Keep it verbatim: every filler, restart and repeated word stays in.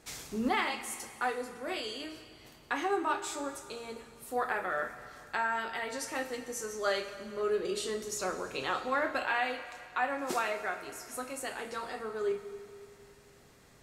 Next, I was brave. I haven't bought shorts in forever. Um, and I just kind of think this is like motivation to start working out more, but I, I don't know why I grabbed these. Because like I said, I don't ever really